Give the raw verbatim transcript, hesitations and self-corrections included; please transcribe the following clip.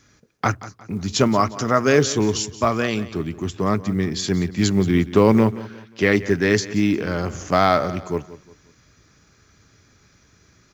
a, diciamo attraverso lo spavento di questo antisemitismo di ritorno che ai tedeschi eh, fa ricordare